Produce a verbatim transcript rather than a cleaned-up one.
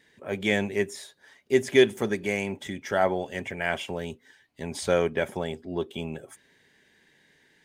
again, it's it's good for the game to travel internationally, and so definitely looking